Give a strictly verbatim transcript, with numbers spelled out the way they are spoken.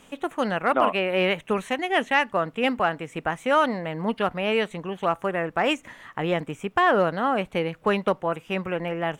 Esto fue un error no. porque Sturzenegger ya con tiempo de anticipación, en muchos medios, incluso afuera del país, había anticipado, ¿no? Este descuento, por ejemplo, en el